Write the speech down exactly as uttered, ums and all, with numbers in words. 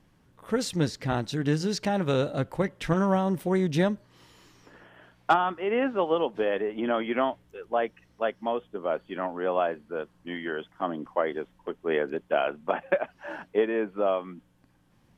Christmas concert. Is this kind of a, a quick turnaround for you, Jim? Um, it is a little bit. It, you know, you don't, like like most of us, you don't realize that New Year is coming quite as quickly as it does. But it is, um,